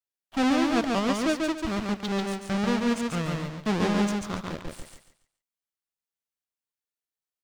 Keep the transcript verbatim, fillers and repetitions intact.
Henry had all sorts of packages under his arm and in his pockets.